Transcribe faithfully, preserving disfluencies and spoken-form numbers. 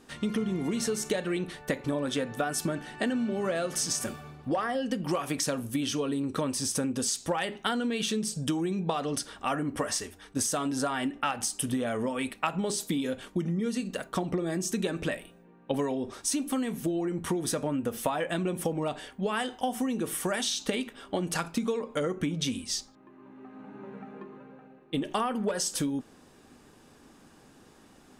including resource gathering, technology advancement, and a morale system. While the graphics are visually inconsistent, the sprite animations during battles are impressive. The sound design adds to the heroic atmosphere with music that complements the gameplay. Overall, Symphony of War improves upon the Fire Emblem formula while offering a fresh take on tactical R P Gs. In Hard West two,